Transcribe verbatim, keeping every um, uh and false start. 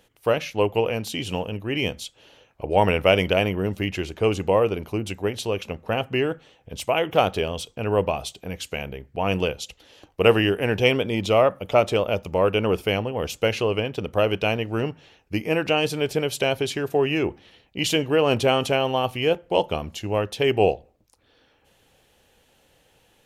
fresh, local, and seasonal ingredients. A warm and inviting dining room features a cozy bar that includes a great selection of craft beer, inspired cocktails, and a robust and expanding wine list. Whatever your entertainment needs are, a cocktail at the bar, dinner with family, or a special event in the private dining room, the energized and attentive staff is here for you. Easton Grill in downtown Lafayette, welcome to our table.